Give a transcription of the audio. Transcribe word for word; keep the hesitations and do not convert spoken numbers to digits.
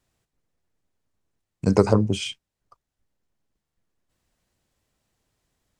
انت تحبش.